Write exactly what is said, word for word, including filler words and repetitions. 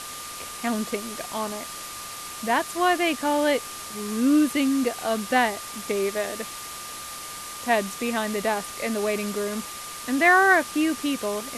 counting on it. That's why they call it losing a bet, David. Ted's behind the desk in the waiting room, and there are a few people